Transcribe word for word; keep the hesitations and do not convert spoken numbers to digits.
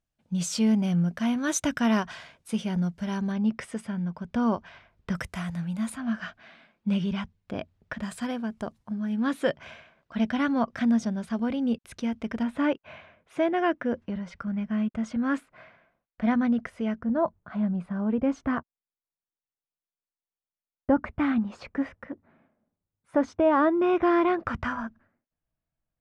にしゅうねん迎えましたから、ぜひあのプラマニクスさんのことをドクターの皆様がねぎらってくださればと思います。これからも彼女のサボりに付き合ってください。末永くよろしくお願いいたします。プラマニクス役の早見沙織でした。ドクターに祝福、そして安寧があらんことを。